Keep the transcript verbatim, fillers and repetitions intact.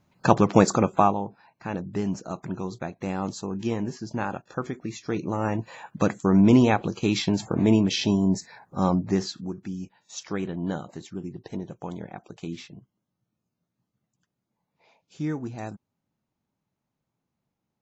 Coupler point's going to follow, kind of bends up and goes back down. So again, this is not a perfectly straight line, but for many applications, for many machines, um, this would be straight enough. It's really dependent upon your application. Here we have